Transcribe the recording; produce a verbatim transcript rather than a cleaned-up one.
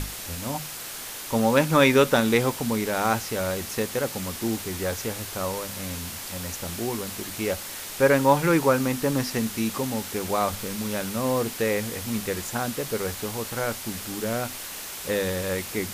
¿no? Como ves, no he ido tan lejos como ir a Asia, etcétera, como tú, que ya sí has estado en, en Estambul o en Turquía. Pero en Oslo igualmente me sentí como que, wow, estoy muy al norte, es, es muy interesante, pero esto es otra cultura eh, que